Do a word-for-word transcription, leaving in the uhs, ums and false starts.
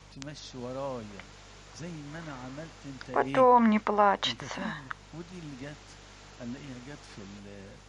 تمشي ورايا زي ما انا عملت انت. Потом не плачется. ودي اللي جت، هنلاقيها جت في